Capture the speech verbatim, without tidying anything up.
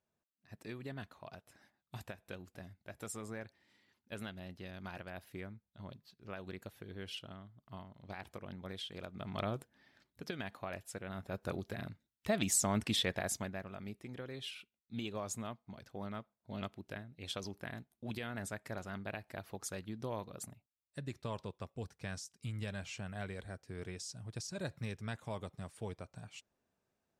Hát ő ugye meghalt a tette után. Tehát ez azért, ez nem egy Marvel film, hogy leugrik a főhős a, a vártoronyból és életben marad. Tehát ő meghal egyszerűen a tette után. Te viszont kisétálsz majd erről a meetingről, és még aznap, majd holnap, holnap után és azután ugyan ezekkel az emberekkel fogsz együtt dolgozni. Eddig tartott a podcast ingyenesen elérhető része. Hogyha szeretnéd meghallgatni a folytatást,